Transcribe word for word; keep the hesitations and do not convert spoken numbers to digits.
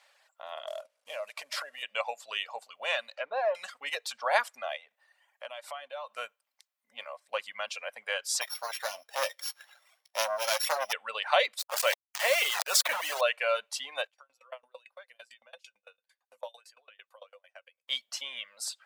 uh, you know, to contribute to hopefully, hopefully win. And then we get to draft night, and I find out that, you know, like you mentioned, I think they had six first-round picks. And when I started to get really hyped, I was like, hey, this could be like a team that turns it around really quick. And as you mentioned, the, the volatility of probably only having eight teams